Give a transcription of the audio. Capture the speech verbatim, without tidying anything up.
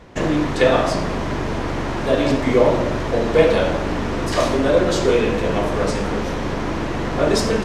Tell us that is beyond or better than something that an Australian can offer us in Britain. Now this